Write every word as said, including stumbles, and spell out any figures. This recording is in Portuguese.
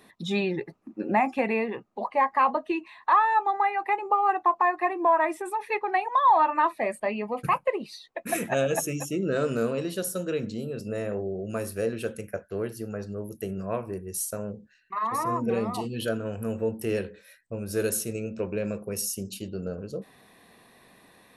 de, né, querer, porque acaba que, ah, mamãe, eu quero ir embora, papai, eu quero ir embora, aí vocês não ficam nem uma hora na festa, aí eu vou ficar triste. É, sim, sim, não, não, eles já são grandinhos, né, o, o mais velho já tem quatorze e o mais novo tem nove, eles são, já são Ah, não. grandinhos, já não, não vão ter, vamos dizer assim, nenhum problema com esse sentido, não, eles vão